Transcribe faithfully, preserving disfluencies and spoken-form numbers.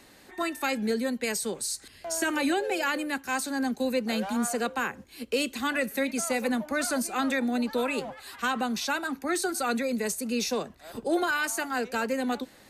one point five million pesos. Sa ngayon, may anim na kaso na ng COVID nineteen sa Gapan. eight hundred thirty-seven ang persons under monitoring, habang siyam ang persons under investigation. Umaasa ang alkalde na matu